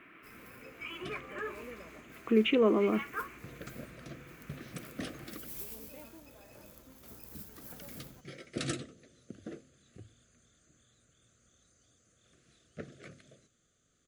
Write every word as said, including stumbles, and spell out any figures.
Включи ла-ла-ла.